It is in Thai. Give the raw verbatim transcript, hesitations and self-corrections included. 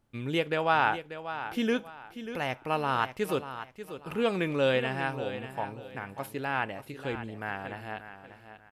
เรียกได้ว่าพิลึกแปลกประหลาดที่สุดเรื่องหนึ่งเลยนะฮะผมของหนังก็อดซิลล่าเนี่ยที่เคยมีมานะฮะ